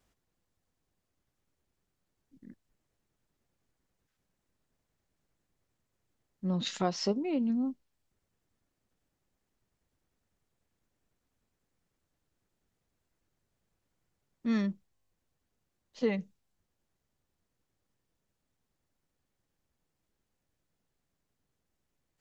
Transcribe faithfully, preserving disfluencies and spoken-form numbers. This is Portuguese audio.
Não se faça a mínima. Hum, sim.